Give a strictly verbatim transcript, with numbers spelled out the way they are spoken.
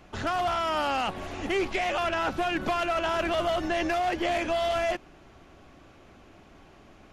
¡Java! ¡Y qué golazo el palo largo donde no llegó!